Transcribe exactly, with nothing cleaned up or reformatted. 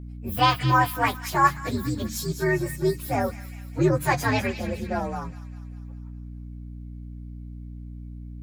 Zach Morph's like chalk, but he's even cheaper this week, so we will touch on everything as we go along.